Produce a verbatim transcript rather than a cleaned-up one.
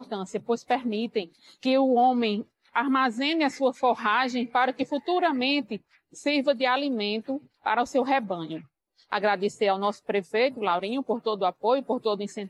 pois permitem que o homem armazene a sua forragem para que futuramente sirva de alimento para o seu rebanho. Agradecer ao nosso prefeito, Laurinho, por todo o apoio, por todo o incentivo.